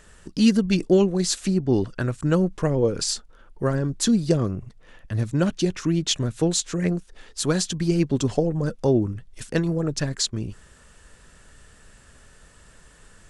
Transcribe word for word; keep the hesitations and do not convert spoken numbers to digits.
Either be always feeble and of no prowess, or I am too young and have not yet reached my full strength so as to be able to hold my own if anyone attacks me.